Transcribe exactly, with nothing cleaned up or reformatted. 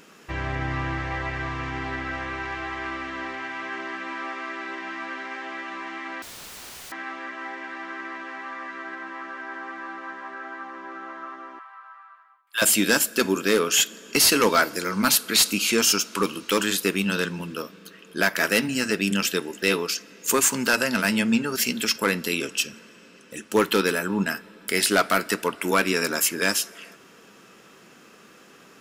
La ciudad de Burdeos es el hogar de los más prestigiosos productores de vino del mundo. La Academia de Vinos de Burdeos fue fundada en el año mil novecientos cuarenta y ocho. El puerto de la Luna, que es la parte portuaria de la ciudad,